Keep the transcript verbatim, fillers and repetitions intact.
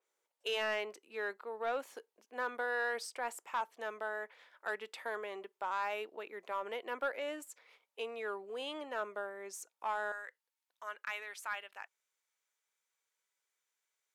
And your growth number, stress path number are determined by what your dominant number is, and your wing numbers are on either side of that.